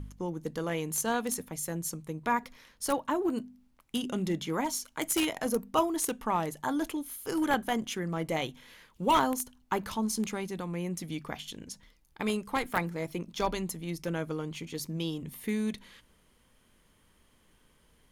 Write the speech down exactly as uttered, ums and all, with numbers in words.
with the delay in service if I send something back, so I wouldn't eat under duress. I'd see it as a bonus surprise, a little food adventure in my day, whilst I concentrated on my interview questions. I mean, quite frankly, I think job interviews done over lunch are just mean. Food